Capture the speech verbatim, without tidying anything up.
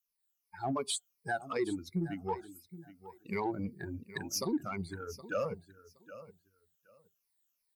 how much that item is going to be worth, you know, and, and, and sometimes they're a dud.